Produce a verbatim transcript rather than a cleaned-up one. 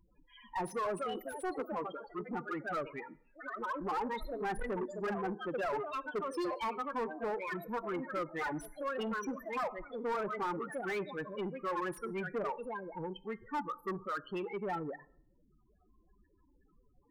as well as the Silviculture Recovery Program. Launched less than one month ago, the two agricultural recovery programs aim to help Florida farmers, ranchers, and growers rebuild and recover from Hurricane Idalia.